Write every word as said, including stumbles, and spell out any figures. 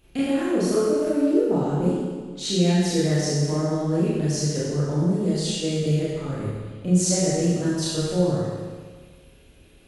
"And I was looking for you, Bobby," she answered as informally as if it were only yesterday they had parted, instead of eight months before.